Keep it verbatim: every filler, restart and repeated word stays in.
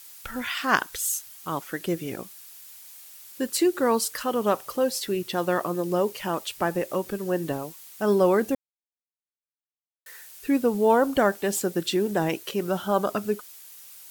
Perhaps I'll forgive you." The two girls cuddled up close to each other on the low couch by the open window and lowered their Through the warm darkness of the June night came the hum of the